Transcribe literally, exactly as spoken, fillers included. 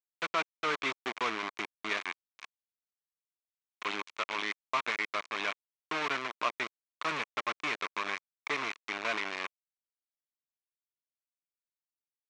Analysoitiin kojuntien. Kojussa oli paperitaso ja suuren lasin kannettava tietokone, kemistin välineet.